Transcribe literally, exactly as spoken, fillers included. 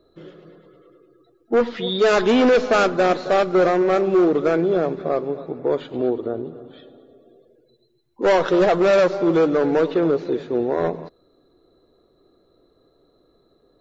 گفت یقین صد درصد دارم من مردنی هم. فرمود خب باش مردنی باش. واقعی ابن رسول الله ما که مثل شما